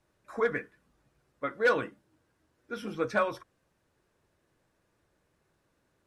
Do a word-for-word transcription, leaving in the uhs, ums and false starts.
Quibbit. But really, this was the telescope.